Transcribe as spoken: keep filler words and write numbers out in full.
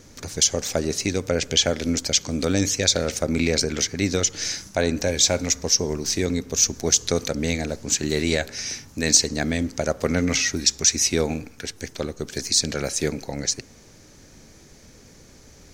profesor fallecido, para expresarle nuestras condolencias a las familias de los heridos, para interesarnos por su evolución y, por supuesto, también a la Consellería de Enseñamento para ponernos a su disposición respecto a lo que precise en relación con este